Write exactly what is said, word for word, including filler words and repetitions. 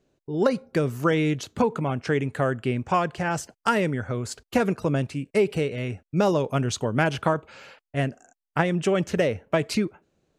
Lake of Rage Pokemon Trading Card Game Podcast. I am your host, Kevin Clementi, aka Mellow underscore Magikarp, and I am joined today by two